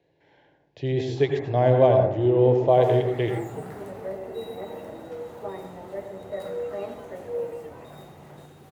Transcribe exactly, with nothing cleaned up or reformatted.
T six nine one zero five eight eight.